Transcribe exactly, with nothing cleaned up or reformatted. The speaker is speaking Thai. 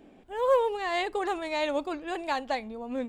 แล้วทำไงกูทำยังไงหรือว่ากูเลื่อนงานแต่งดีวะมึง